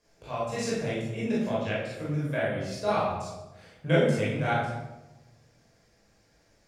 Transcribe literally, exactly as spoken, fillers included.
participate in the project from the very start, noting that